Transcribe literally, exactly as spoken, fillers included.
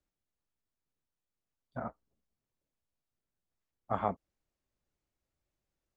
Ah, ajá.